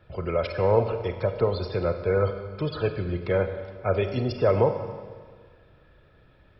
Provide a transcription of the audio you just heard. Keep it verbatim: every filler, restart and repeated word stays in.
de la Chambre et quatorze sénateurs, tous républicains, avaient initialement